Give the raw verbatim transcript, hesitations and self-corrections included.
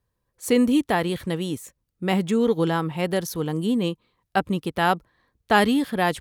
سندھی تاریخ نویس مہجور غلام حیدر سولنگی نے اپنی کتاب تاریخ راج